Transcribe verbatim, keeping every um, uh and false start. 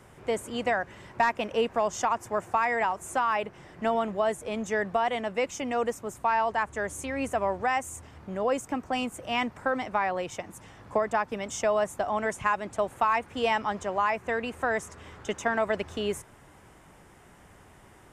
this either. Back in April, shots were fired outside. No one was injured, but an eviction notice was filed after a series of arrests, noise complaints, and permit violations. Court documents show us the owners have until five p m on July thirty-first to turn over the keys.